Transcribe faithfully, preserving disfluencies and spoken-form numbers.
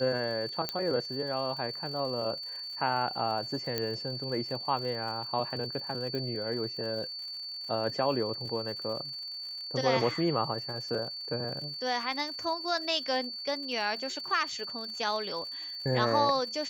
对超超越了时间，然后还看到了他啊、呃、之前人生中的一些画面啊，还有还能跟他的那个女儿有些呃交流，通过那个通过摩斯密码好像是对对，还能通过那个跟女儿就是跨时空交流，然后就